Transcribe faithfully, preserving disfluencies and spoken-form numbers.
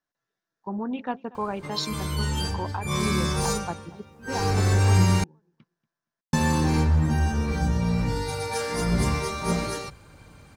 Komunikatzeko gaitasuna sortzeko hartu diren hainbat irizpide aztertuko ditugu.